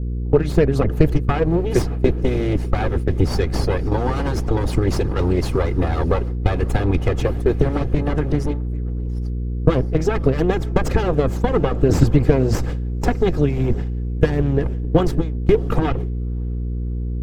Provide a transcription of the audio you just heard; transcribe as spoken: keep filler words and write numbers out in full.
What did you say? There's like fifty-five movies? fifty-five or fifty-six. So Moana's the most recent release right now, but by the time we catch up to it, there might be another Disney movie released. Right, exactly. And that's that's kind of the fun about this, is because technically, then once we get caught